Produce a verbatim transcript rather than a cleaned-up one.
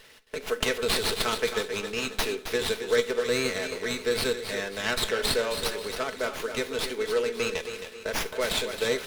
I think forgiveness is a topic that we need to visit regularly and revisit and ask ourselves, if we talk about forgiveness, do we really mean it? That's the question today.